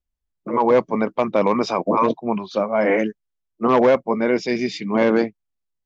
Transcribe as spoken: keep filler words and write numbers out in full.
No me voy a poner pantalones aguados como los usaba él. No me voy a poner el seis diecinueve.